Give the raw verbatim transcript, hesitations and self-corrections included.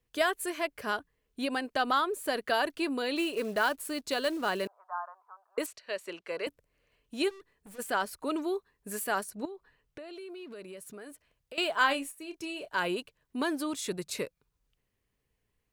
کیٛاہ ژٕ ہیٚککھا یِمَن تمام سرکار کہِ مٲلی اِمداد سۭتۍ چلن والٮ۪ن ادارن ہُنٛد لسٹ حٲصِل کٔرتھ یِم زٕ ساس کُنوُہ زٕ ساس وُہ تعلیٖمی ورۍ یَس مَنٛز اے آٮٔۍ سی ٹی ایی یٕک منظوٗر شُدٕ چھِ؟